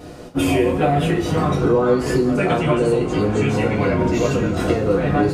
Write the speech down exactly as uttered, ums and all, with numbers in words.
学学习。